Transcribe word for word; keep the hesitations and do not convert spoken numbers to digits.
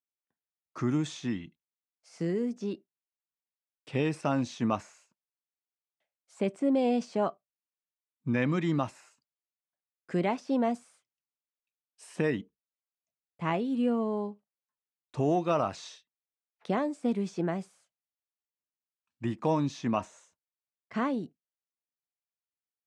苦しい、数字、計算します。説明書、眠ります。暮らします。せい、大量、唐辛子、キャンセルします。離婚します。会、